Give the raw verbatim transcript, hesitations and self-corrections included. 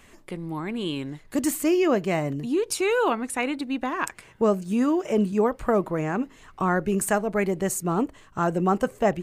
Good morning. Good to see you again. You too. I'm excited to be back. Well, you and your program are being celebrated this month, uh, the month of February.